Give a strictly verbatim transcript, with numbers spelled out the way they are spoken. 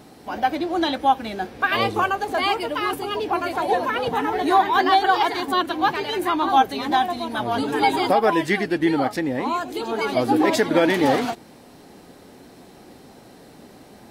भन्दाखेरि उनीहरूले पक्रेन पानी बनाउँदैछ यो अनेरो अत्याचार त कति दिनसम्म गर्छ यो दार्जिलिङमा तपाईहरुले जिडी त दिनु भएको छ नि है हजुर एक्सेप्ट गर्ने नि है